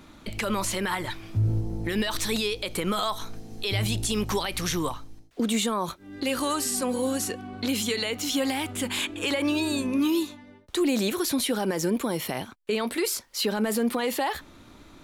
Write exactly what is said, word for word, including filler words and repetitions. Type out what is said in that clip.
Commençait mal. Le meurtrier était mort et la victime courait toujours. Ou du genre, les roses sont roses, les violettes violettes et la nuit nuit. Tous les livres sont sur amazon point f r. Et en plus, sur amazon point f r,